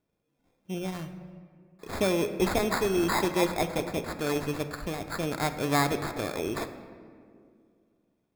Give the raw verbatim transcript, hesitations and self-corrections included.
Yeah. So, essentially, Sugar's Esoteric Stories is a collection of erotic stories.